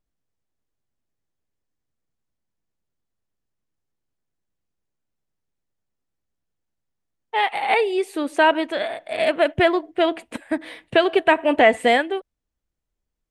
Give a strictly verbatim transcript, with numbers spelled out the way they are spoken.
É, é isso, sabe? É- é- pelo, pelo que, pelo que tá acontecendo.